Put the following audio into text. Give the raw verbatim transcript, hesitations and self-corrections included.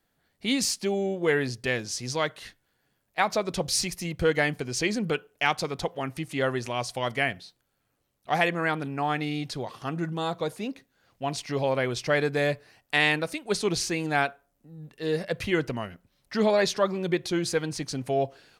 he is still where is Dez. He's like outside the top sixty per game for the season, but outside the top one fifty over his last five games. I had him around the ninety to one hundred mark, I think, once Jrue Holiday was traded there. And I think we're sort of seeing that uh, appear at the moment. Jrue Holiday struggling a bit too, seven, six, and four.